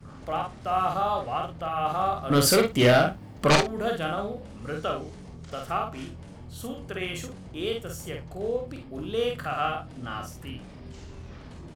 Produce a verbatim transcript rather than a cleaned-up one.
प्राप्ताः वार्ताः अनुसृत्य प्रौढजनौ मृतौ तथापि सूत्रेषु एतस्य कोऽपि उल्लेखः नास्ति।